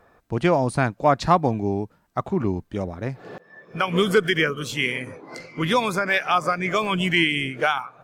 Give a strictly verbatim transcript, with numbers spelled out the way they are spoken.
ဗိုလ်ချုပ်အောင်ဆန်းကွာခြားပုံကိုအခုလိုပြောပါတယ်နောက်မျိုးဆက်တွေရဆိုရှင်ဗိုလ်ချုပ်အောင်ဆန်းနဲ့အာဇာနည်ကောင်းဆောင်ကြီးတွေက